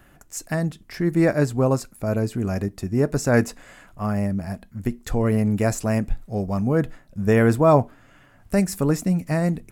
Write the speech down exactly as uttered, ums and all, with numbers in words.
and trivia, as well as photos related to the episodes. I am at Victorian Gaslamp, all one word, there as well. Thanks for listening, and